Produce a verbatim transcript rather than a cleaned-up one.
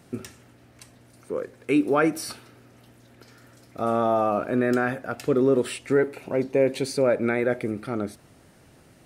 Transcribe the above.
what, eight whites. Uh, and then I, I put a little strip right there just so at night I can kind of